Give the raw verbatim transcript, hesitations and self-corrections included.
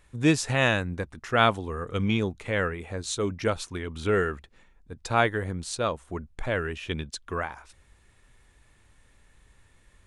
This hand that the traveler Emile Carey has so justly observed, the tiger himself would perish in its grasp.